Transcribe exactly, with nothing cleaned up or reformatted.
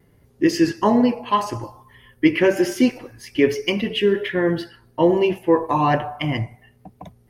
This is only possible because the sequence gives integer terms only for odd n.